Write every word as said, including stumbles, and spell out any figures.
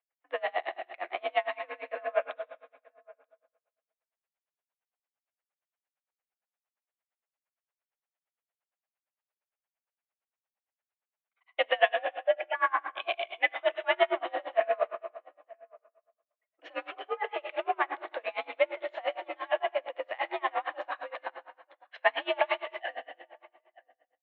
كان هي حاجة زي كده برا. الدرجات بتطلع نفس السؤال ولا الدرجات؟ بس المفروض هما اللي هيتكلموا مع الدكتور. يعني البنت اللي سألتني النهارده كانت بتسألني على واحدة صاحبتها، فهي راحت تسأل